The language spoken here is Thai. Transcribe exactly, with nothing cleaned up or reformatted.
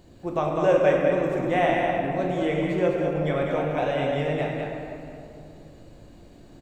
กูตอนเลิกไปไม่ต้องรู้สึกแย่มึงก็ดีเองมึงเชื่อกูมึงอย่ามาจงอะไรอย่างนี้เลยเนี่ย